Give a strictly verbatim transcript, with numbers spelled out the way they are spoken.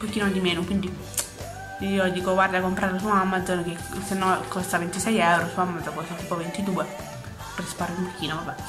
pochino di meno, quindi io dico guarda, comprarlo su Amazon che se no costa ventisei euro, su Amazon costa tipo ventidue, risparmio un pochino, vabbè.